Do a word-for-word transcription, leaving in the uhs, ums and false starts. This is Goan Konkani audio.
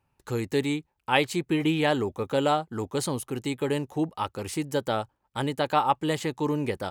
खंय तरी आयची पिढी ह्या लोककला लोकसंस्कृती कडेन खूब आकर्शीत जाता आनी ताका आपलेंशें करून घेता.